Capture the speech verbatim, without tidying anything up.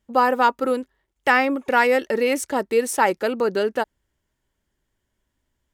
Bar वापरून time trial race खातीर cycle बदलतात.